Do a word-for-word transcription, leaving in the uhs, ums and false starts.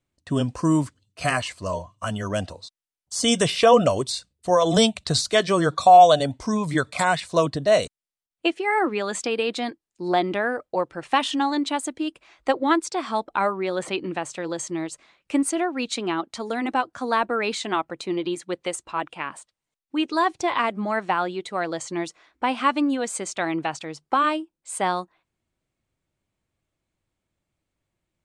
to improve cash flow on your rentals. See the show notes for a link to schedule your call and improve your cash flow today. If you're a real estate agent, lender, or professional in Chesapeake that wants to help our real estate investor listeners, consider reaching out to learn about collaboration opportunities with this podcast. We'd love to add more value to our listeners by having you assist our investors buy, sell,